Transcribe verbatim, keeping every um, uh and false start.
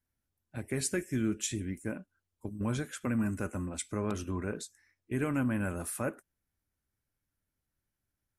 Aquesta actitud cívica, com ho has experimentat amb les proves dures, era una mena de fat?